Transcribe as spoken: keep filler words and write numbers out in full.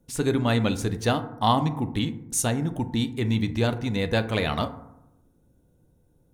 സകരുമായി മത്സരിച്ച ആമിക്കുട്ടി, സൈനുക്കുട്ടി എന്നീ വിദ്യാർത്ഥി നേതാക്കളെയാണ്